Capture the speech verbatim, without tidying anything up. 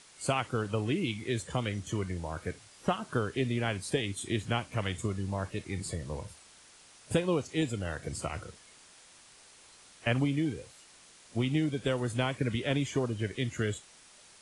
Soccer, the league, is coming to a new market. Soccer in the United States is not coming to a new market in Saint Louis. Saint Louis is American soccer. And we knew this. We knew that there was not going to be any shortage of interest